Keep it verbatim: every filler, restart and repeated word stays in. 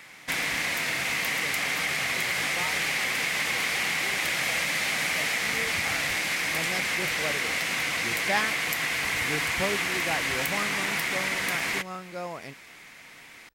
And that's just what it is. You're fat, you supposedly got your hormones going not too long ago, and